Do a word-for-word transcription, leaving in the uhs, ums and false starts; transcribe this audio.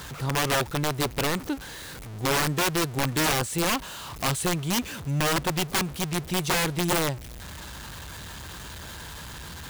थमां रोकने दे परैंत गुआंढै दे गुंडे आसेआ असेंगी मौत दी धमकी दित्ती जा'रदी ऐ।